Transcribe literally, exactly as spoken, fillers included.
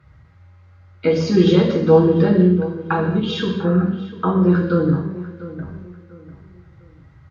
Elle se jette dans le Danube à Bischofszentenderdonau.